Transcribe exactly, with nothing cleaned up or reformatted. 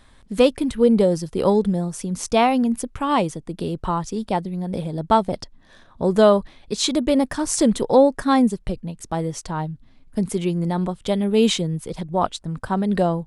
Vacant windows of the old mill seemed staring in surprise at the gay party gathering on the hill above it, although it should have been accustomed to all kinds of picnics by this time, considering the number of generations it had watched them come and go.